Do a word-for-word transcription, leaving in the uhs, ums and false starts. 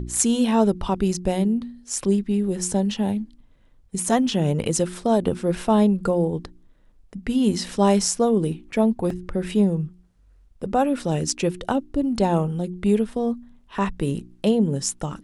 See how the poppies bend, sleepy with sunshine? The sunshine is a flood of refined gold. The bees fly slowly, drunk with perfume. The butterflies drift up and down like beautiful, happy, aimless thoughts.